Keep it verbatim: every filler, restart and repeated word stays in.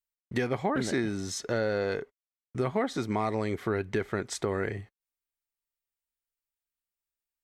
Yeah, the horse is uh, the horse is modeling for a different story.